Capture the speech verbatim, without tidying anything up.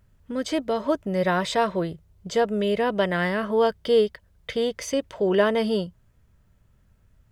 मुझे बहुत निराशा हुई जब मेरा बनाया हुआ केक ठीक से फूला नहीं।